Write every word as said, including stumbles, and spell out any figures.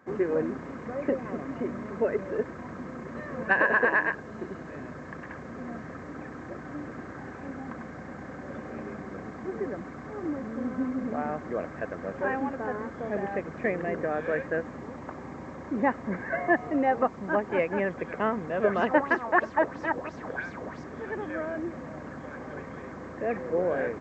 Doing cheap voices. Look at them. Wow. You want to pet them, don't you? I want to pet them so bad. I wish I could train my dog like this. Yeah. Never. Lucky I can get him to come. Never mind. Look at him run. Good boy.